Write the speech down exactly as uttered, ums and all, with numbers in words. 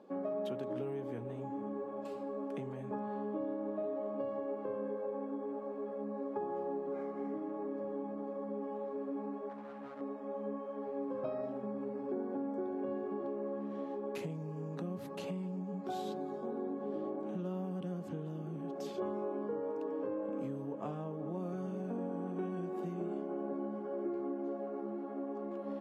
to the glory of your name. Amen. King of kings, Lord of lords, you are worthy.